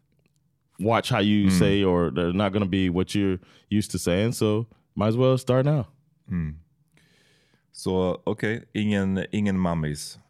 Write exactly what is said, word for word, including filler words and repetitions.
watch how you mm. say, or they're not going to be what you're used to saying. So might as well start now. Mm. Så okej, okay. ingen, ingen mammis.